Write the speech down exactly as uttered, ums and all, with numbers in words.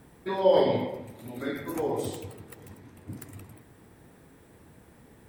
Hoy, momento dos.